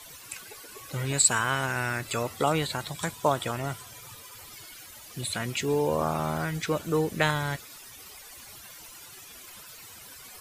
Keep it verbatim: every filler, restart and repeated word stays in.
rồi xã cho plau giờ xã thông khách bò cho nữa sản chúa chúa đô đa